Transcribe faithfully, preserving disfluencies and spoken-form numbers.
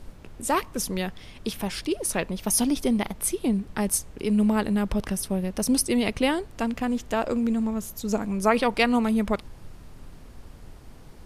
sagt es mir. Ich verstehe es halt nicht. Was soll ich denn da erzählen, als in, normal in einer Podcast-Folge? Das müsst ihr mir erklären, dann kann ich da irgendwie nochmal was zu sagen. Sage ich auch gerne nochmal hier im Podcast.